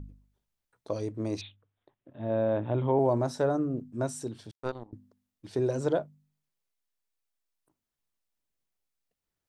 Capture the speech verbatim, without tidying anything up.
طيب ماشي. آه هل هو مثلا مثل في فيلم الفيل الأزرق؟